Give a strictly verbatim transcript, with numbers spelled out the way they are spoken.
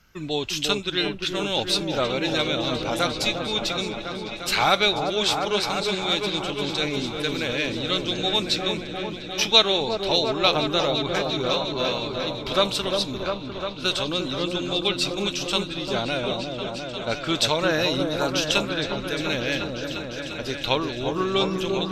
뭐 추천드릴 필요는 없습니다. 왜냐하면 바닥 찍고 지금 사백오십 퍼센트 상승 후에 지금 조정장이기 때문에 이런 종목은 지금 추가로 더 올라간다라고 해도요 어, 부담스럽습니다. 그래서 저는 이런 종목을 지금은 추천드리지 않아요. 그 전에 이미 다 추천드렸기 때문에 아직 덜 오르는 종목